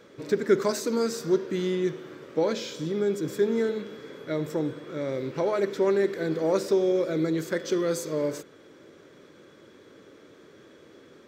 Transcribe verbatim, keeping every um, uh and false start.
Typical customers would be Bosch, Siemens, Infineon, um, from um, power electronic, and also uh, manufacturers of